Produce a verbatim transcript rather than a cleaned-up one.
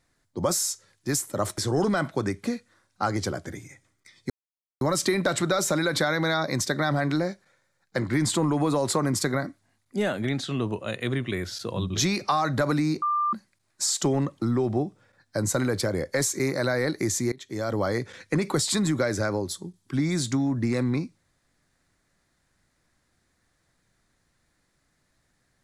तो बस जिस तरफ इस रोड मैप को देख के आगे चलाते रहिए। You want to stay in touch with us? Salil Acharya मेरा Instagram handle है, and Greenstone Lobo is also on Instagram. Yeah, Greenstone Lobo, uh, every place, all places. G R E E Stone Lobo and Salil Acharya, S A L I L A C H A R Y A. Any questions you guys have also, please do D M me.